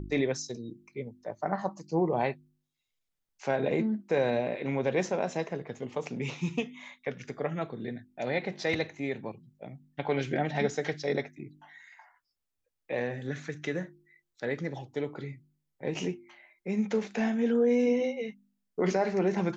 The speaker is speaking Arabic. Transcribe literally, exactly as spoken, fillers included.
لي بس الكريم وبتاع، فانا حطيته له عادي. فلقيت مم. آه، المدرسه بقى ساعتها اللي كانت في الفصل دي كانت بتكرهنا كلنا، او هي كانت شايله كتير برضه، فاهم؟ احنا كناش بنعمل حاجه بس هي كانت شايله كتير. آه لفت كده فلقيتني بحط له كريم، قالت لي انتوا بتعملوا ايه؟ ومش عارف، ولقيتها